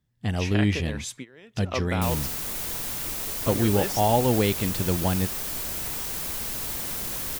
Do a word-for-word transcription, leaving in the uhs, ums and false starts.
an illusion, their spirit a dream. About but we will list. all awaken to the oneness.